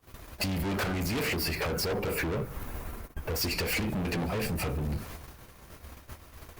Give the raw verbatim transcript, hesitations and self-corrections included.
Die Vulkanisierflüssigkeit sorgt dafür, dass sich der Schlitten mit dem Reifen verbindet.